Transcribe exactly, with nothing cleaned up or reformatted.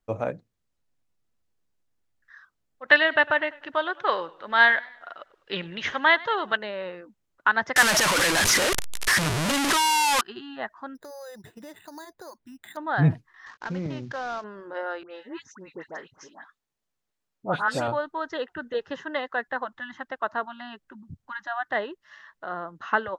হয়। হোটেলের ব্যাপারে কি বলো তো, তোমার আহ, এমনি সময় তো মানে আনাচে কানাচে হোটেল আছে, কিন্তু এই এখন তো এই ভিড়ের সময়, তো পিক সময় হুম আমি হুম, ঠিক রিস্ক নিতে চাইছি না। আমি আচ্ছা। বলবো যে একটু দেখে শুনে কয়েকটা হোটেলের সাথে কথা বলে একটু বুক করে যাওয়াটাই আহ, ভালো